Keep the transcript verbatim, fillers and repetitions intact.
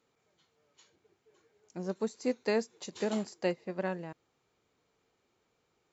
запусти тест четырнадцатое февраля